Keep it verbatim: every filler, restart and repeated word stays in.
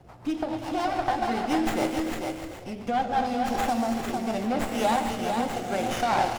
People can't overuse it. You don't want to use it someone who's going to miss the action, miss a great thought.